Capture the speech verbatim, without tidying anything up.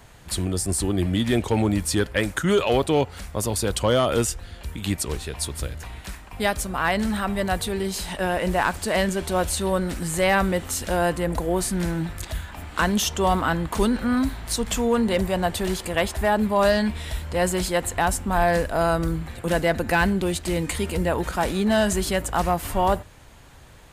zumindest so in den Medien kommuniziert. Ein Kühlauto, was auch sehr teuer ist. Wie geht's euch jetzt zurzeit? Ja, zum einen haben wir natürlich äh, in der aktuellen Situation sehr mit äh, dem großen Ansturm an Kunden zu tun, dem wir natürlich gerecht werden wollen, der sich jetzt erstmal ähm, oder der begann durch den Krieg in der Ukraine, sich jetzt aber fort